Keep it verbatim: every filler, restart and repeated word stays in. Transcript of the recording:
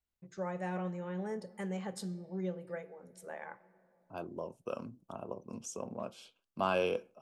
drive out on the island, and they had some really great ones there. I love them. I love them so much. My